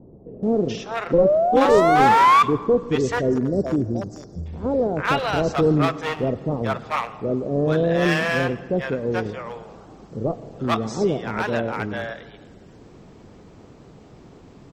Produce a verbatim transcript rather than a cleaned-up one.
شر بكثر خيمته على صخرة يرفع والآن يرتفع رأسي على أعدائي.